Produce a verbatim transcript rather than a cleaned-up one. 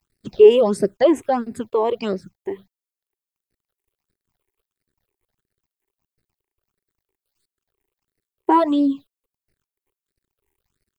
यही हो सकता है इसका आंसर, तो और क्या हो सकता है। पानी।